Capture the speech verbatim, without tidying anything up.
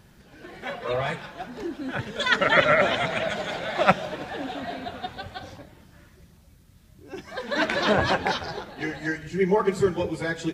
All right? you're, you're, you should be more concerned what was actually